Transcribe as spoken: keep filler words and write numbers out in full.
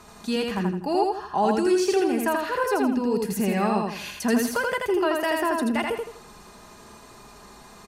기에 담고 어두운 실온에서 하루 정도 두세요. 전 수건 같은 걸 싸서 좀 따뜻